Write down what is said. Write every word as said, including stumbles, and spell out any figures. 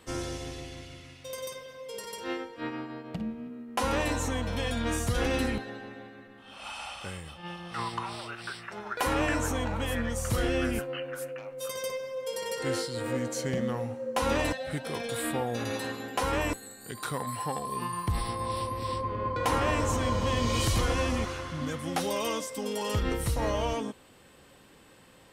This is Vitino. Pick up the phone and come home. Things ain't been the same. Never was the one to fall.